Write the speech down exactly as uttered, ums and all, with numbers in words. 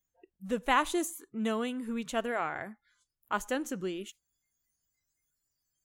the fascists knowing who each other are, ostensibly